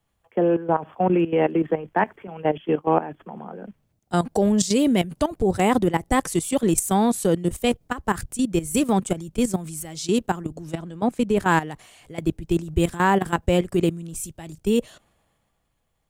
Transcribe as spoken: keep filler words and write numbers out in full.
quels en seront les, les impacts et on agira à ce moment-là. Un congé, même temporaire, de la taxe sur l'essence ne fait pas partie des éventualités envisagées par le gouvernement fédéral. La députée libérale rappelle que les municipalités